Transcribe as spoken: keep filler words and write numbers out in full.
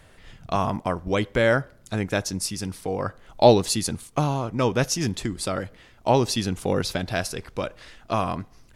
um, are White Bear. I think that's in season four. All of season, uh, no, that's season two. Sorry, all of season four is fantastic. But um,